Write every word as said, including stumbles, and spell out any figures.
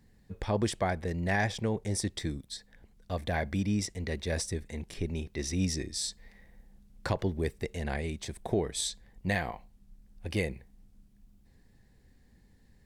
published by the National Institutes of Diabetes and Digestive and Kidney Diseases, coupled with the N I H, of course. Now, again,